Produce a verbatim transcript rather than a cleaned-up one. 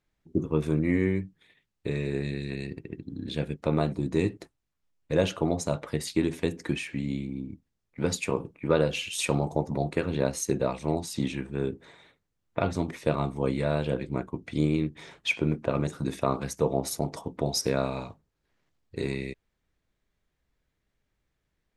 beaucoup de revenus et j'avais pas mal de dettes. Et là, je commence à apprécier le fait que je suis, tu vois, sur, tu vois, là, je- sur mon compte bancaire, j'ai assez d'argent si je veux, par exemple, faire un voyage avec ma copine. Je peux me permettre de faire un restaurant sans trop penser à, et